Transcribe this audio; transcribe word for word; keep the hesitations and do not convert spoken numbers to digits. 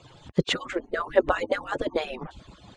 The children know him by no other name.